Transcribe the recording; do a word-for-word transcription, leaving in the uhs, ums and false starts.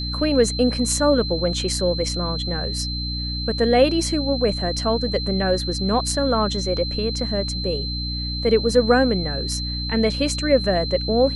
Queen was inconsolable when she saw this large nose, but the ladies who were with her told her that the nose was not so large as it appeared to her to be, that it was a Roman nose, and that history averred that all